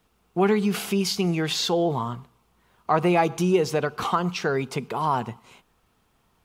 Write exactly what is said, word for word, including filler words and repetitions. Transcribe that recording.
What are you feasting your soul on? Are they ideas that are contrary to God?